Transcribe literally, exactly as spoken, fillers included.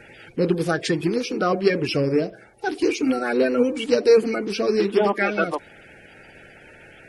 με το που θα ξεκινήσουν τα όποια επεισόδια θα αρχίσουν να λένε ούψ γιατί έχουμε επεισόδια και τι κάνουν.